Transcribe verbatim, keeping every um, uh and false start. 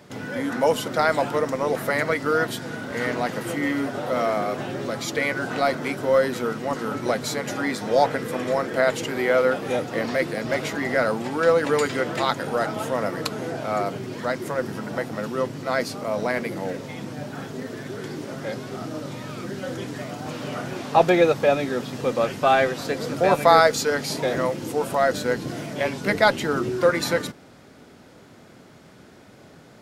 Most of the time I'll put them in little family groups and like a few uh, like standard like decoys or ones that are like centuries, walking from one patch to the other. Yep. and make and make sure you got a really really good pocket right in front of you, uh, right in front of you to make them a real nice uh, landing hole. Okay. How big are the family groups you put? About five or six in the family? Four, five, six. Okay. You know, four, five, six, and pick out your thirty-six.